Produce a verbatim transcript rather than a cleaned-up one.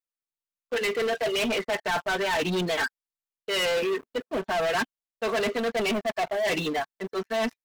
con ese no tenés esa capa de harina, eh, ¿qué cosa, verdad? Pero con ese no tenés esa capa de harina. Entonces,